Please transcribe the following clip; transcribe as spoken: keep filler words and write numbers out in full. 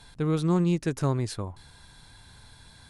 There was no need to tell me so.